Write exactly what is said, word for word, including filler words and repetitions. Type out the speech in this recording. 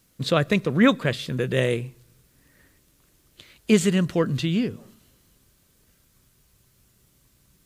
And so I think the real question today, is it important to you?